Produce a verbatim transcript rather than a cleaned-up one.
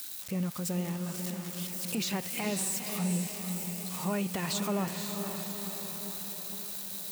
Apjának az ajánlata. És hát ez, ami hajtás alatt